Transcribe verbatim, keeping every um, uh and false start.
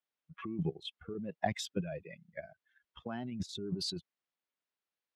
approvals, permit expediting, uh, planning services,